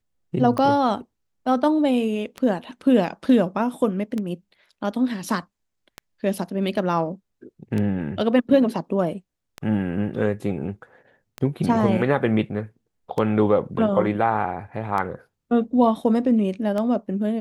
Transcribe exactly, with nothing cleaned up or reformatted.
แล้วก็สิ้นเปลืองเราต้องไปเผื่อเผื่อเผื่อว่าคนไม่เป็นมิตรเราต้องหาสัตว์เผื่อสัตว์จะเป็นมิตรกับเราอืมแล้วก็เป็นเพื่อนกับสัตว์ด้วยอืมเออจริงยุคหินใช่คนไม่น่าเป็นมิตรนะคนดูแบบเหมือนกอริลลาเราให้ทางอ่ะเออกลัวคนไม่เป็นมิตรเราต้องแบบเป็นเพื่อน